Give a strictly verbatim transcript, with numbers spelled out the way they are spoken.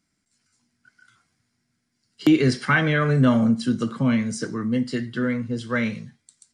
He is primarily known through the coins that were minted during his reign.